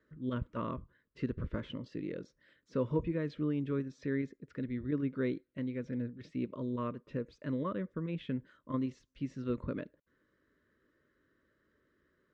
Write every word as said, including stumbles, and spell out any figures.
left off to the professional studios. So hope you guys really enjoy this series. It's going to be really great, and you guys are going to receive a lot of tips and a lot of information on these pieces of equipment.